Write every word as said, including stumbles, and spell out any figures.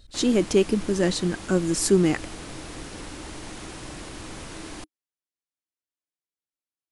She had taken possession of the sumac.